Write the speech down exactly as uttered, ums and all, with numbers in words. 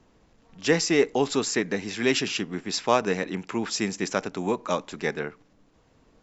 Jesse also said that his relationship with his father had improved since they started to work out together.